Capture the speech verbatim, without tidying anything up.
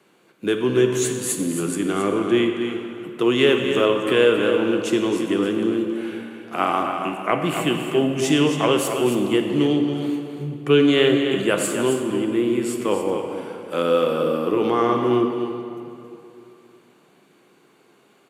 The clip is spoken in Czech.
Nebo nepřísní mezi národy, to je velké velmočino sdělení. A abych použil alespoň jednu úplně jasnou linii z toho e, románu,